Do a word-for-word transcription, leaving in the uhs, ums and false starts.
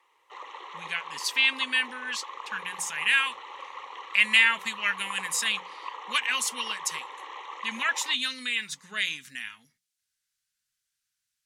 We got this family members turned inside out, and now people are going and saying, what else will it take? They march to the young man's grave now,